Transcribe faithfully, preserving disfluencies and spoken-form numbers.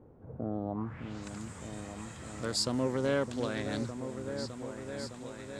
Um, there's some over there playing. Some over there. Some over there playing.